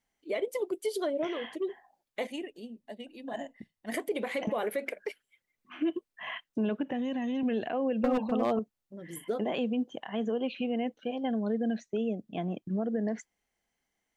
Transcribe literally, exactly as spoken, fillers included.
يعني انت ما كنتيش غيرانه؟ قلت له اغير ايه؟ اغير ايه؟ ما انا انا خدت اللي بحبه على فكره. لو كنت غير غير من الاول بقى وخلاص. ما لا بالظبط. يا بنتي، عايزه اقول لك في بنات فعلا مريضه نفسيا، يعني المرضى النفسي